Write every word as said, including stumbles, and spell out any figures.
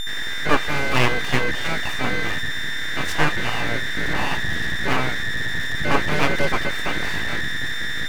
ก็คือบางคนที่ทำเนี่ยเราชอบเราหรือว่าเราเราพยายามดูจากทุกคนแล้ว